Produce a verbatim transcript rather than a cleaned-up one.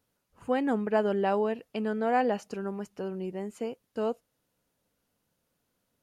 Fue nombrado Lauer en honor al astrónomo estadounidense Tod.